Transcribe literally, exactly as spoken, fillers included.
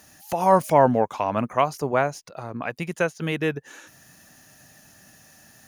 far, far more common across the West. Um, I think it's estimated